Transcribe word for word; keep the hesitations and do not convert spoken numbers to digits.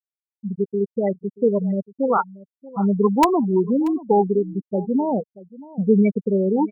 где получается северное крыло, а на другом углу зимний погреб господина С, где некоторые русские